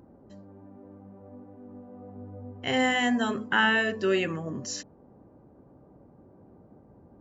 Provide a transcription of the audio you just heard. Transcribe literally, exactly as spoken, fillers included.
En dan uit door je mond.